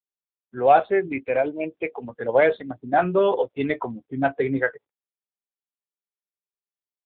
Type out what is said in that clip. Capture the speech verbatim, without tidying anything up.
¿Lo haces literalmente como te lo vayas imaginando o tiene como que una técnica que...